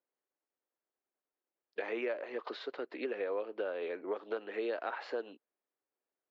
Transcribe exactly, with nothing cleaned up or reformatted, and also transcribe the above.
هي هي قصتها تقيلة، هي واخدة يعني واخدة إن هي أحسن